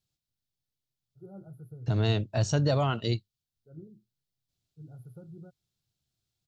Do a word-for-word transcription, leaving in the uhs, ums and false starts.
فيها الاساسات. تمام، اسد دي عباره عن ايه؟ جميل. الاساسات دي بقى